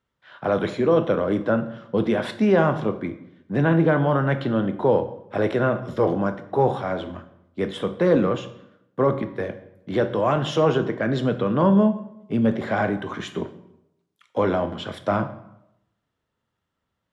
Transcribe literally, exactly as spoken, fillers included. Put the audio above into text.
Αλλά το χειρότερο ήταν ότι αυτοί οι άνθρωποι δεν άνοιγαν μόνο ένα κοινωνικό, αλλά και ένα δογματικό χάσμα. Γιατί στο τέλος πρόκειται για το αν σώζεται κανείς με τον νόμο ή με τη χάρη του Χριστού. Όλα όμως αυτά